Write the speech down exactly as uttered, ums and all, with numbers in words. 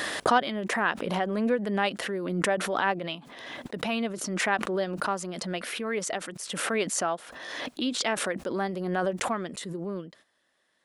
Caught in a trap, it had lingered the night through in dreadful agony, the pain of its entrapped limb causing it to make furious efforts to free itself, each effort but lending another torment to the wound.